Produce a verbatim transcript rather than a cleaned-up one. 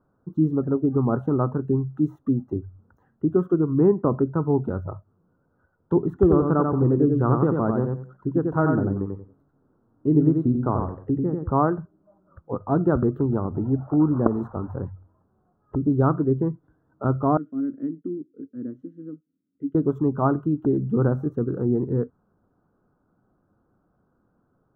चीज़ मतलब कि जो मार्शल आर्थर किंग की स्पीच थी, ठीक है, उसका जो मेन टॉपिक था वो क्या था। तो इसके जो आंसर आपको मिलेगा यहाँ पे आप आ जाए, ठीक है, थर्ड लाइन में, इन विच ही कॉल्ड, ठीक है, कॉल्ड, और आगे आप देखें यहाँ पे ये पूरी लाइन इसका आंसर है, ठीक है। यहाँ पे देखें called for an and to racism, ठीक है, उसने कॉल की कि जो रेसिस्ट यानी